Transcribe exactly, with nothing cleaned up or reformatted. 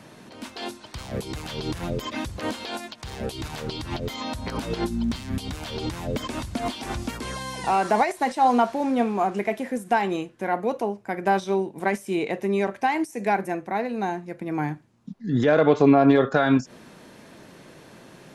А, давай сначала напомним, для каких изданий ты работал, когда жил в России. Это Нью-Йорк Таймс и Гардиан, правильно я понимаю? Я работал на Нью-Йорк Таймс.